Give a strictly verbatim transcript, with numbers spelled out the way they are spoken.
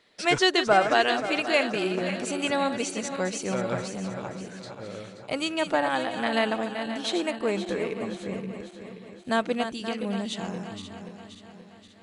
Medyo 'di ba parang feeling ko M-B-A yun kasi hindi naman business course yung Oo. course niya nung college. Oo. And yun nga parang ala naalala ko hindi siya yung nagkuwento, eh, ibang friend, na pinatigan muna siya.